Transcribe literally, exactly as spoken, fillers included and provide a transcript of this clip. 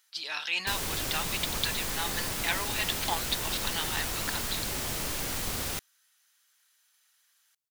Die Arena wurde damit unter dem Namen Arrowhead Pond of Anaheim bekannt.